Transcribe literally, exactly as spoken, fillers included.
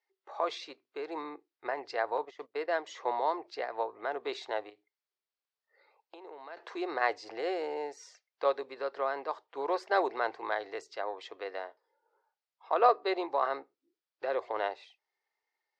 پاشید بریم من جوابشو بدم، شما هم جواب منو بشنوید. این اومد توی مجلس داد و بیداد راه انداخت. درست نبود من تو مجلس جوابشو بدم. حالا بریم با هم در خونش.